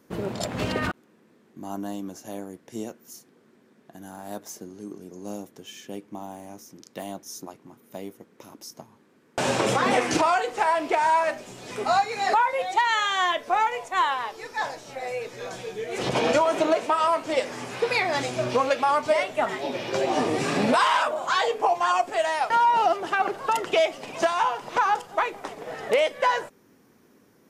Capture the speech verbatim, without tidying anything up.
My name is Harry Pitts, and I absolutely love to shake my ass and dance like my favorite pop star. It's party time, guys! Oh, you gotta party shave. time! Party time! You gotta shave, honey. You want to lick my armpit? Come here, honey. You want to lick my armpit? Take him. No! I didn't pull my armpit out! Oh, I'm having funky, so how right. It does.